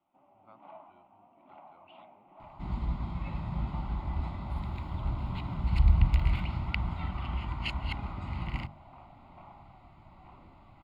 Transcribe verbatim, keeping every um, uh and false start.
vingt-deux rue du Docteur Gigot.